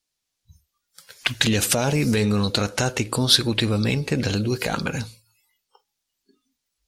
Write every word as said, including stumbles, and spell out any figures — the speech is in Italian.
Tutti gli affari vengono trattati consecutivamente dalle due camere.